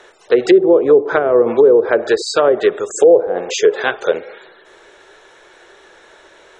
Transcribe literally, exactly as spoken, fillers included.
They did what your power and will had decided beforehand should happen.